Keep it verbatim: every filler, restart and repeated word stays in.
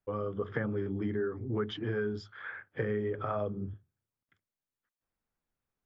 of a family leader, which is a um,